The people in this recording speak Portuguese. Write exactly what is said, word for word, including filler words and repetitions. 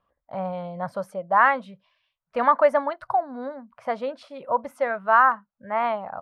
é, na sociedade, tem uma coisa muito comum, que se a gente observar, né,